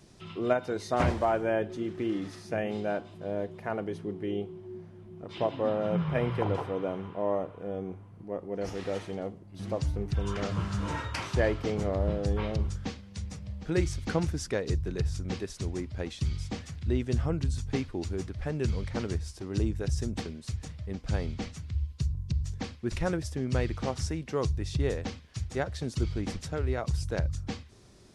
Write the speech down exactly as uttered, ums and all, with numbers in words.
letters signed by their G Ps saying that uh, cannabis would be a proper uh, painkiller for them, or um, wh- whatever it does, you know, stops them from uh, shaking, or uh, you know. Police have confiscated the list of medicinal weed patients, leaving hundreds of people who are dependent on cannabis to relieve their symptoms in pain. With cannabis to be made a Class C drug this year, the actions of the police are totally out of step.